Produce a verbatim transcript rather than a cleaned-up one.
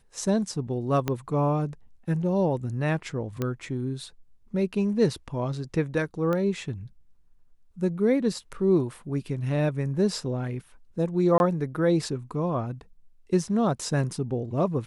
sensible love of God, and all the natural virtues, making this positive declaration: "The greatest proof we can have in this life that we are in the grace of God is not sensible love of